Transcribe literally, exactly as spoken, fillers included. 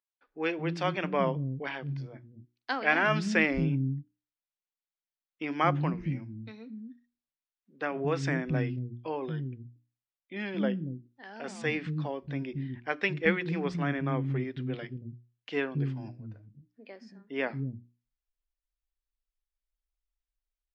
We we're talking about what happened to them, oh, and yeah. I'm saying, in my point of view, mm-hmm. that wasn't like oh like you know like oh. a safe call thingy. I think everything was lining up for you to be like get on the phone with them. I guess so. Yeah.